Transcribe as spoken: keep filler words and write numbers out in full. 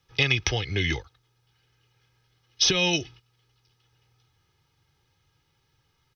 any point in New York. So